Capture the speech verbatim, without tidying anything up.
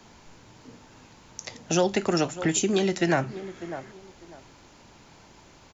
желтый кружок включи мне литвина